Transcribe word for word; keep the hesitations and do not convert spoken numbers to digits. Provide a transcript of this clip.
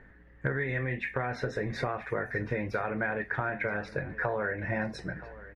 Every image processing software contains automatic contrast and color enhancement.